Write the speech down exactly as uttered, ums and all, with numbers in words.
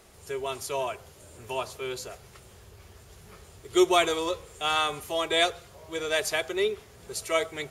to one side and vice versa. A good way to um, find out whether that's happening, the strokeman